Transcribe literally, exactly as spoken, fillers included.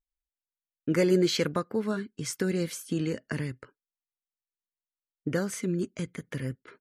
Галина Щербакова. История в стиле рэп. Дался мне этот рэп.